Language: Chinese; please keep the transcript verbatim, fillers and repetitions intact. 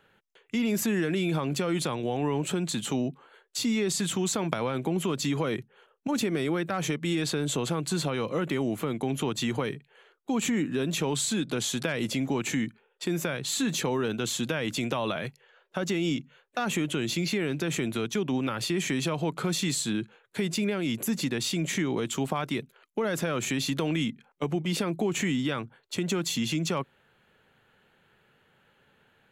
一零四人力银行教育长王荣春指出，企业释出上百万工作机会，目前每一位大学毕业生手上至少有 二点五 份工作机会。过去人求事的时代已经过去，现在事求人的时代已经到来。他建议大学准新鲜人在选择就读哪些学校或科系时，可以尽量以自己的兴趣为出发点，未来才有学习动力，而不必像过去一样迁就起薪教